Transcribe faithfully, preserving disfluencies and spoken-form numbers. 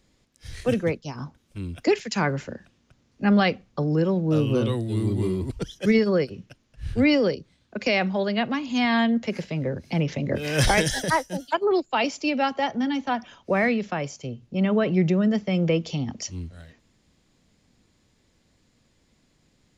What a great gal. Mm. Good photographer. And I'm like, a little woo-woo. A little woo-woo. Really? Really? Okay, I'm holding up my hand. Pick a finger, any finger. All right, so I, I got a little feisty about that. And then I thought, why are you feisty? You know what? You're doing the thing they can't. Mm. Right.